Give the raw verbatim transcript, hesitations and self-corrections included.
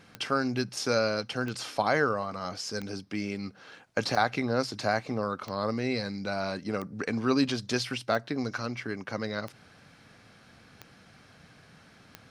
turned its uh, turned its fire on us and has been attacking us, attacking our economy, and uh, you know, and really just disrespecting the country and coming after.